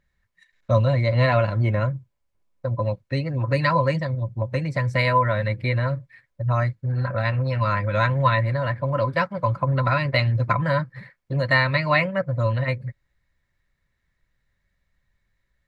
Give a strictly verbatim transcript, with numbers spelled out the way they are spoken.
Còn có thời gian ở đâu làm gì nữa. Xong còn một tiếng một tiếng nấu, một tiếng săn một, một tiếng đi săn sale rồi này kia nữa. Thì thôi đồ ăn ra ngoài, mà đồ ăn ngoài thì nó lại không có đủ chất, nó còn không đảm bảo an toàn thực phẩm nữa. Chứ người ta mấy quán đó thường thường nó hay